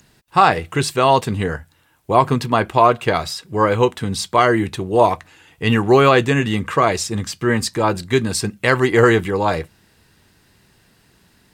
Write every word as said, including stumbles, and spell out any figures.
Hi, Chris Valentin here. Welcome to my podcast, where I hope to inspire you to walk in your royal identity in Christ and experience God's goodness in every area of your life.